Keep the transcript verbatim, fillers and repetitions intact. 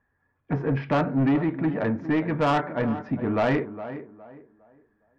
Es entstanden lediglich ein Sägewerk, eine Ziegelei